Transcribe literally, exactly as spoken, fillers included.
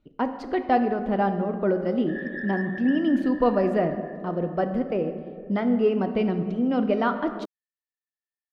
ಅಚ್ಚುಕಟ್ಟಾಗಿರೋ ಥರ ನೋಡ್ಕೊಳ್ಳೋದ್ರಲ್ಲಿ ನಮ್ಮ cleaning supervisor ಅವರ ಬದ್ಧತೆ ನನಗೆ ಮತ್ತು ನಮ್ಮ ಟೀಮ್ನವ್ರಿಗೆಲ್ಲ ಅಚ್ಚು